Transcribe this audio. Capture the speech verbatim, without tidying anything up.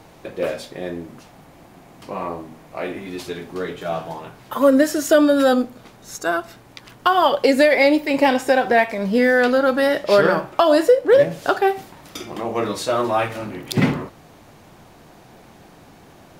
a desk, and um, I, he just did a great job on it. Oh, and this is some of the stuff. Oh, is there anything kind of set up that I can hear a little bit, or sure. no? Oh, is it really? Yeah. Okay. I don't know what it'll sound like on your camera.